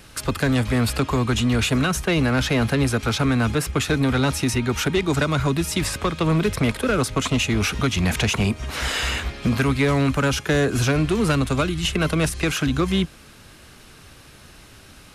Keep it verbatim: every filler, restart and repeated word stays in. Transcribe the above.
Spotkania w Białymstoku o godzinie osiemnastej. Na naszej antenie zapraszamy na bezpośrednią relację z jego przebiegu w ramach audycji w sportowym rytmie, która rozpocznie się już godzinę wcześniej. Drugą porażkę z rzędu zanotowali dzisiaj natomiast pierwszoligowi